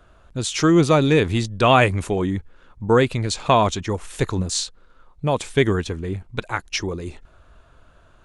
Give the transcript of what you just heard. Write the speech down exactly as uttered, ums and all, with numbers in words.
As true as I live, he's dying for you, breaking his heart at your fickleness. Not figuratively, but actually.